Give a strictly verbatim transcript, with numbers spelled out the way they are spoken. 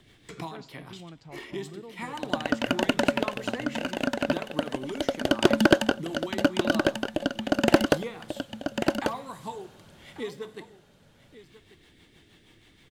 podcast is to catalyze courageous conversations that revolutionize the way we love. Yes, our hope is that the